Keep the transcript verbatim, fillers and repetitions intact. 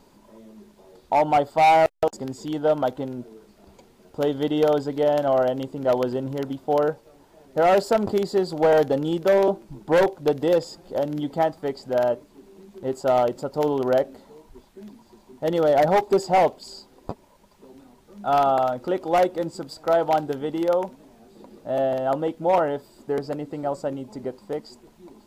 all my files. You can see them. I can play videos again or anything that was in here before. There are some cases where the needle broke the disk and you can't fix that. It's uh, it's a total wreck. Anyway, I hope this helps. Uh, click like and subscribe on the video, and I'll make more if there's anything else I need to get fixed.